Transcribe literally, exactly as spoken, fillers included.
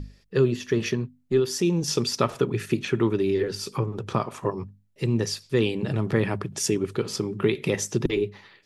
illustration. You'll have seen some stuff that we've featured over the years on the platform in this vein, and I'm very happy to say we've got some great guests today